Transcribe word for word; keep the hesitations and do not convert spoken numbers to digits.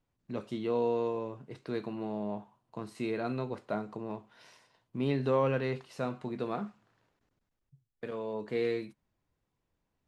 Los que yo estuve como considerando costaban como mil dólares, quizás un poquito más. Pero que